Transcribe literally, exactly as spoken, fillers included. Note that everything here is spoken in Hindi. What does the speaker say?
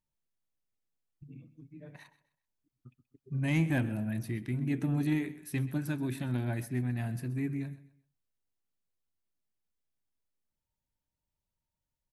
नहीं कर रहा मैं चीटिंग, ये तो मुझे सिंपल सा क्वेश्चन लगा इसलिए मैंने आंसर दे दिया।